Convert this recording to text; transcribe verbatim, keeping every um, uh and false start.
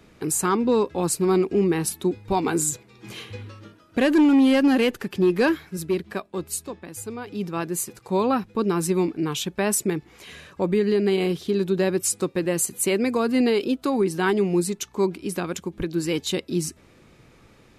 ansambl osnovan u mestu Pomaz. Predamnom je jedna retka knjiga, zbirka od sto pesama i dvadeset kola pod nazivom Naše pesme. Objavljena je hiljadu devetsto pedeset sedme. godine i to u izdanju muzičkog izdavačkog preduzeća iz